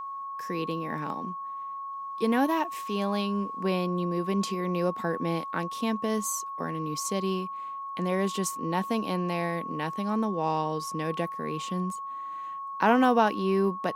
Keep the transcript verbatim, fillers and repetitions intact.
creating your home. You know that feeling when you move into your new apartment on campus or in a new city, and there is just nothing in there, nothing on the walls, no decorations? I don't know about you, but